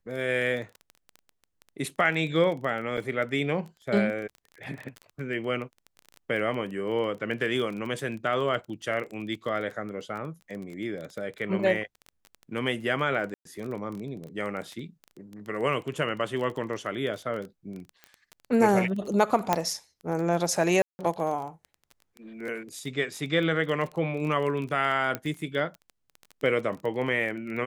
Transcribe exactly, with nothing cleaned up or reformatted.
eh, hispánico, para no decir latino, o sea, mm. bueno, pero vamos, yo también te digo, no me he sentado a escuchar un disco de Alejandro Sanz en mi vida, o sea, es que no, okay. me, no me llama la atención lo más mínimo, y aún así, pero bueno, escucha, me pasa igual con Rosalía, ¿sabes? No, Rosalía. no, no compares, la Rosalía tampoco... Sí que, sí que le reconozco una voluntad artística, pero tampoco me... No,